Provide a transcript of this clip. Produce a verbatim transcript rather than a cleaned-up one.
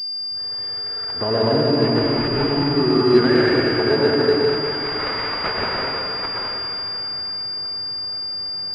Dans la nuit,